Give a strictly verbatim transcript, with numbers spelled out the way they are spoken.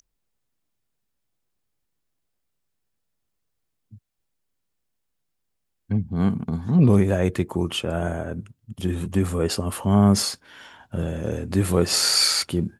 Mhm, mhm. Bon, il a été coach à The, The Voice en France, euh, The Voice Qué-